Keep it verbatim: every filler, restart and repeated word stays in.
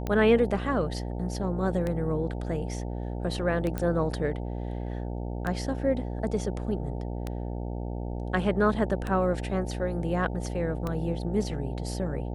When I entered the house and saw Mother in her old place, her surroundings unaltered, I suffered a disappointment. I had not had the power of transferring the atmosphere of my year's misery to Surrey.